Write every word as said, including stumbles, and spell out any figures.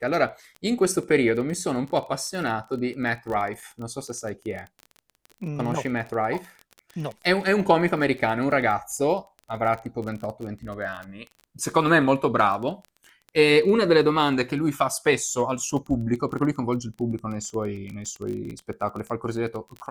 Allora, in questo periodo mi sono un po' appassionato di Matt Rife, non so se sai chi è. Conosci no. Matt Rife? No. È un, è un comico americano, un ragazzo, avrà tipo ventotto ventinove anni, secondo me è molto bravo, e una delle domande che lui fa spesso al suo pubblico, perché lui coinvolge il pubblico nei suoi, nei suoi spettacoli, fa il cosiddetto